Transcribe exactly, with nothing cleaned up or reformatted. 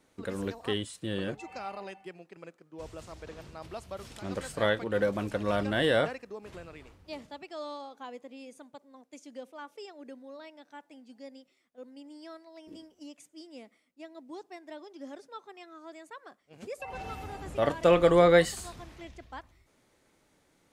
Amankan oleh case-nya ya. Ke arah late game mungkin menit ke dua belas sampai dengan enam belas baru Counter Strike udah diamankan Lana ya. Dari kedua mid laner ini. Ya, tapi kalau K W tadi sempat notice juga Fluffy yang udah mulai nge-cutting juga nih minion laning E X P-nya yang ngebuat Pendragon juga harus melakukan yang hal-hal yang sama. Dia sempat melakukan rotasi turtle kedua guys. Melakukan clear cepat.